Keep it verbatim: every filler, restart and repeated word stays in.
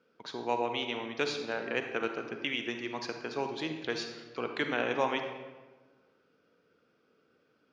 Maksuvaba miinimumi tõstmine ja ettevõtete dividendimaksete soodusintress tuleb kümme ebameid...